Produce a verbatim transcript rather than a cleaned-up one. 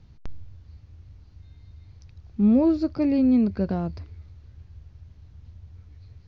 музыка ленинград